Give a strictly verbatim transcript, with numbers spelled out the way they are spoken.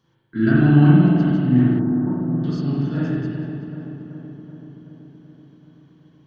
L'amendement identique numéro trois cent soixante-treize est-il